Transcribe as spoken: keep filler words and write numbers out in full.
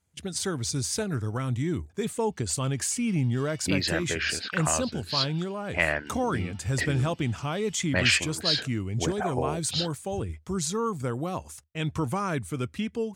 services centered around you. They focus on exceeding your expectations and simplifying your life. Corient has been helping high achievers just like you enjoy their lives more fully, preserve their wealth, and provide for the people,